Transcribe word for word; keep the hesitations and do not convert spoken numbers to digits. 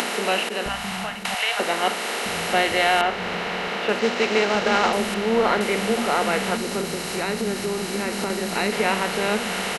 zum Beispiel, dann hast du voll die Probleme gehabt, weil der Statistiklehrer da auch nur an dem Buch gearbeitet hat. Du konntest die alte Version, die halt quasi das Altjahr hatte,